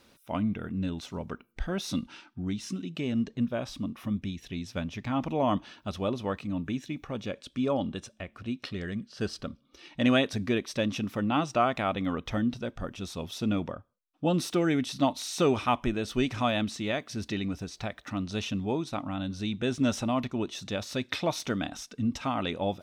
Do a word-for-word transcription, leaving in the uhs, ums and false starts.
Founder Nils Robert Persson recently gained investment from B three's venture capital arm, as well as working on B three projects beyond its equity clearing system. Anyway, it's a good extension for Nasdaq, adding a return to their purchase of Cinnober. One story which is not so happy this week: how M C X is dealing with its tech transition woes. That ran in Z Business, an article which suggests a cluster mess entirely of